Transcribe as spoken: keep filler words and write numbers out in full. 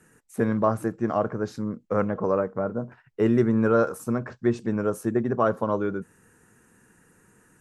Senin bahsettiğin arkadaşın örnek olarak verdin. elli bin lirasının kırk beş bin lirasıyla gidip iPhone alıyordu.